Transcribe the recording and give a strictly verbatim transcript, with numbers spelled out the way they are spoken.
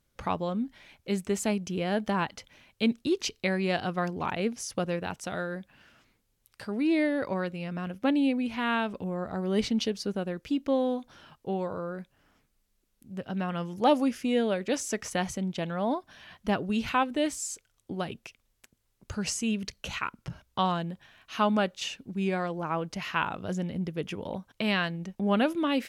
problem is this idea that in each area of our lives, whether that's our career or the amount of money we have or our relationships with other people or the amount of love we feel or just success in general, that we have this like perceived cap on how much we are allowed to have as an individual. And one of my